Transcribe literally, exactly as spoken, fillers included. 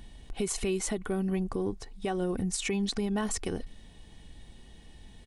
His face had grown wrinkled, yellow, and strangely emasculate.